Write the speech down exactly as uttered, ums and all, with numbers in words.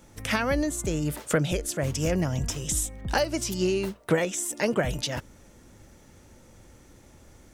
Karen and Steve from Hits Radio nineties. Over to you, Grace and Granger.